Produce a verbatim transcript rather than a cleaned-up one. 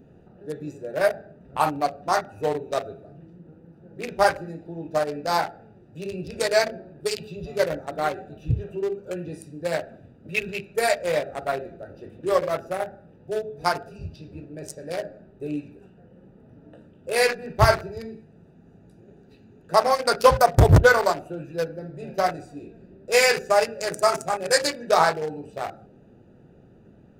ve bizlere anlatmak zorundadırlar. Bir partinin kurultayında birinci gelen ve ikinci gelen aday ikinci turun öncesinde birlikte eğer adaylıktan çekiliyorlarsa bu parti içi bir mesele değildir. Eğer bir partinin kamuoyunda çok da popüler olan sözcülerinden bir tanesi eğer Sayın Ersan Saner'e de müdahale olursa